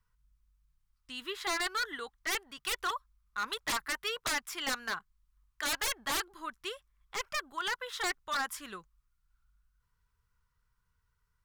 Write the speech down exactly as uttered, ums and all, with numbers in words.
TV সারানোর লোকটার দিকে তো আমি তাকাতেই পারছিলাম না। কাদার দাগ ভর্তি একটা গোলাপি শার্ট পরা ছিল।